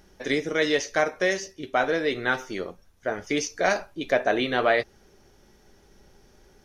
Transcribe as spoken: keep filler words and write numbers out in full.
Beatriz Reyes Cartes y padre de Ignacio, Francisca y Catalina Baeza.